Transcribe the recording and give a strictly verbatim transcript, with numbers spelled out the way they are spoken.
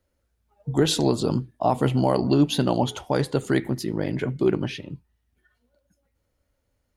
Gristleism offers more loops and almost twice the frequency range of Buddha Machine.